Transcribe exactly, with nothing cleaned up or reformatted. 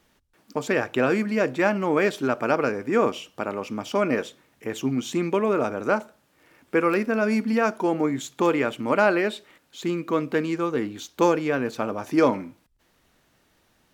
O sea, que la Biblia ya no es la palabra de Dios para los masones, es un símbolo de la verdad. Pero leída la Biblia como historias morales, sin contenido de historia de salvación.